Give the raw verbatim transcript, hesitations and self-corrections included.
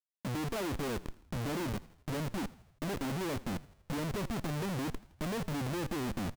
डेटाविषयक गरीब, वंचित आणि आदिवासी यांच्याशी संबंधित अनेक विधेयके होती.